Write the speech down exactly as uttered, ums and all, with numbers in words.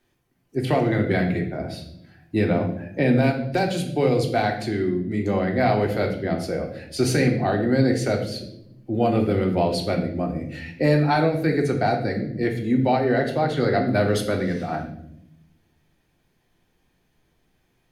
it's probably going to be on Game Pass. You know, and that, that just boils back to me going, oh, wait for that to be on sale. It's the same argument, except one of them involves spending money. And I don't think it's a bad thing. If you bought your Xbox, you're like, I'm never spending a dime.